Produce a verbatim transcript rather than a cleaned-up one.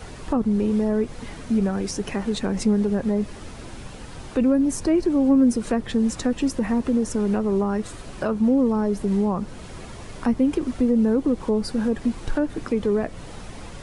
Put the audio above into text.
Pardon me, Mary, you know I used to catechize you under that name. But when the state of a woman's affections touches the happiness of another life, of more lives than one, I think it would be the nobler course for her to be perfectly direct,